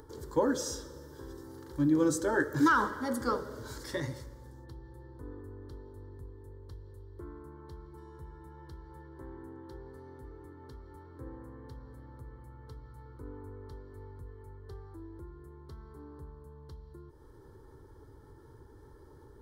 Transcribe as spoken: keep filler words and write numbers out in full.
Of course. When do you want to start? Now, let's go. Okay.